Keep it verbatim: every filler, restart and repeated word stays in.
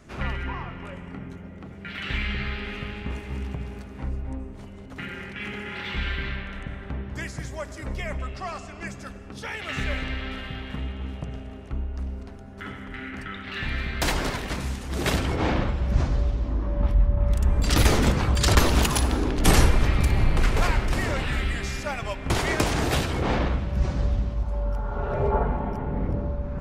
This is what you get for crossing Mister Jameson!